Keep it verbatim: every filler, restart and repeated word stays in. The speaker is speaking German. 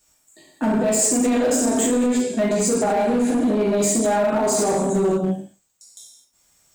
Am besten wäre es natürlich, wenn diese Beihilfen in den nächsten Jahren auslaufen würden.